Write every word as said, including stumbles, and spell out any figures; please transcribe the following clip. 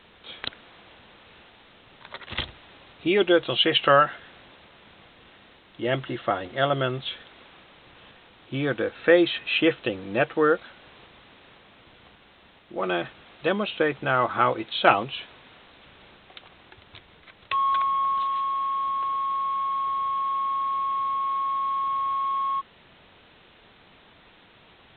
Here the transistor, the amplifying elements, here the phase shifting network. I want to demonstrate now how it sounds.